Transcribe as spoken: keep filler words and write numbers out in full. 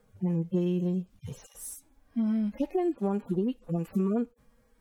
on a daily basis. Mm-hmm. Second, once a week, once a month,